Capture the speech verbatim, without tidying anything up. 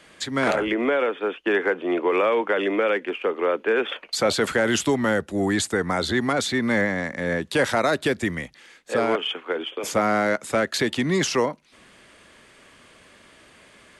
Σήμερα. Καλημέρα σας κύριε Χατζηνικολάου, καλημέρα και στους ακροατές. Σας ευχαριστούμε που είστε μαζί μας, είναι ε, και χαρά και τιμή. Εγώ θα, σας ευχαριστώ. Θα, θα ξεκινήσω